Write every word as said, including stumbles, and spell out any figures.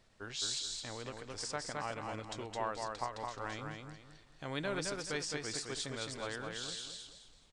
and we look at the second item on the toolbar as the toggle terrain, and we notice it's basically switching those layers